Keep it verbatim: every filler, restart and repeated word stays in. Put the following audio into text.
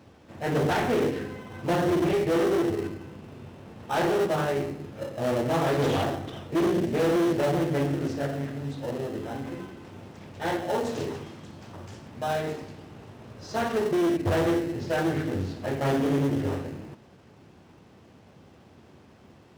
And the package must be made deliverable either by, uh, not either by, in various government medical establishments all over the country, and also by such of the private establishments at my community.